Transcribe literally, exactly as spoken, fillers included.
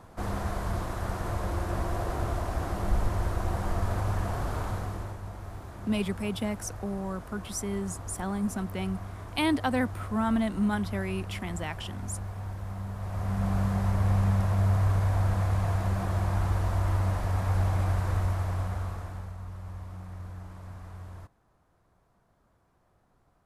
Major paychecks or purchases, selling something, and other prominent monetary transactions.